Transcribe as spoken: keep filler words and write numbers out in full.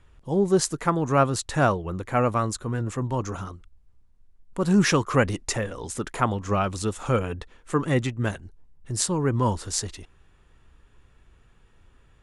All this the camel-drivers tell when the caravans come in from Bodrahan. But who shall credit tales that camel-drivers have heard from aged men in so remote a city?